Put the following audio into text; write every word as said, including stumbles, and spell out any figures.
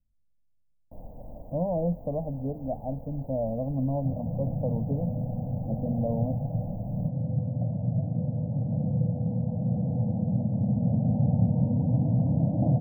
اه لسه الواحد بيرجع، عارف انت، رغم ان هو بيبقى مكسر وكده، لكن لو مثلا.